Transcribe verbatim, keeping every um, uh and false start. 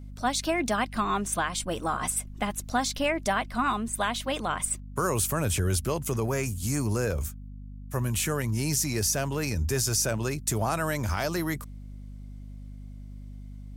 PlushCare.com slash weight loss. That's PlushCare.com slash weight loss. Burrow's furniture is built for the way you live. From ensuring easy assembly and disassembly to honoring highly required...